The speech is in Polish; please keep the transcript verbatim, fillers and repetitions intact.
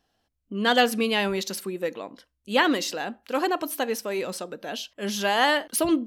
nadal zmieniają jeszcze swój wygląd. Ja myślę, trochę na podstawie swojej osoby też, że są